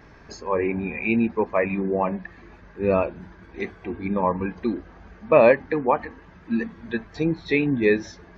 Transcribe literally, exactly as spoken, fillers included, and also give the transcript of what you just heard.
or any any profile you want uh, it to be normal too. But what the things changes